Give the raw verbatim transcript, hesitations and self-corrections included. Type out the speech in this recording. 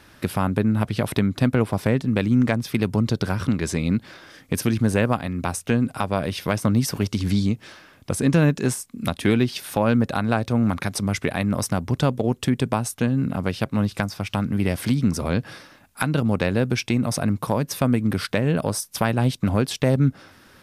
gefahren bin, habe ich auf dem Tempelhofer Feld in Berlin ganz viele bunte Drachen gesehen. Jetzt würde ich mir selber einen basteln, aber ich weiß noch nicht so richtig wie. Das Internet ist natürlich voll mit Anleitungen. Man kann zum Beispiel einen aus einer Butterbrottüte basteln, aber ich habe noch nicht ganz verstanden, wie der fliegen soll. Andere Modelle bestehen aus einem kreuzförmigen Gestell aus zwei leichten Holzstäben.